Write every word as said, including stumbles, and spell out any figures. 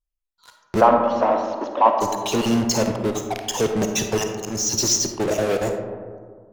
Lampsas is part of the Killeen-Temples Octometropolitan Statistical Area.